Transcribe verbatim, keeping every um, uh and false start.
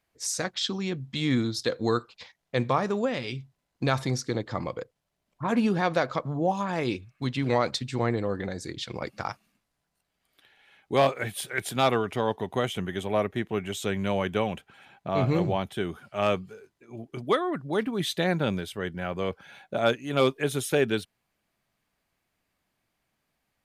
sexually abused at work. And by the way, nothing's going to come of it. How do you have that? Why would you want to join an organization like that? Well, it's it's not a rhetorical question, because a lot of people are just saying, no, I don't uh, mm-hmm. I want to. Uh, where where do we stand on this right now, though? Uh, you know, as I say, there's